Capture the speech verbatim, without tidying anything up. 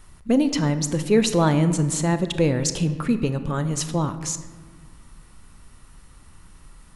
Many times the fierce lions and savage bears came creeping upon his flocks.